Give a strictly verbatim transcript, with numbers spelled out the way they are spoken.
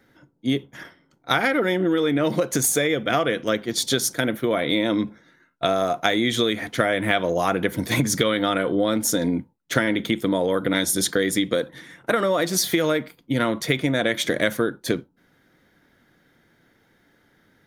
Yeah, I don't even really know what to say about it. Like, it's just kind of who I am. Uh, I usually try and have a lot of different things going on at once and trying to keep them all organized is crazy. But I don't know. I just feel like, you know, taking that extra effort to